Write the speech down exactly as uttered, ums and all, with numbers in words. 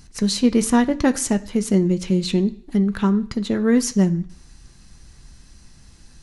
So she decided to accept his invitation and come to Jerusalem.